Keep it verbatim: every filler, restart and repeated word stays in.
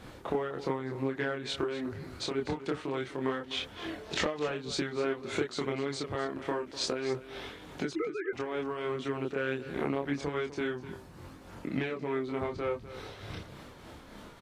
choir time, like early spring, so they booked their flight for March. The travel agency was able to fix up a nice apartment for them to stay in. This place could drive around during the day and not be tied to meal times in a hotel.